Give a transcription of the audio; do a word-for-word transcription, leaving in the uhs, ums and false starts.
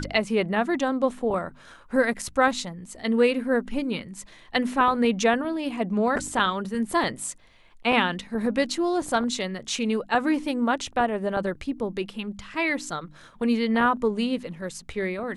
as he had never done before, her expressions and weighed her opinions, and found they generally had more sound than sense, and her habitual assumption that she knew everything much better than other people became tiresome when he did not believe in her superiority.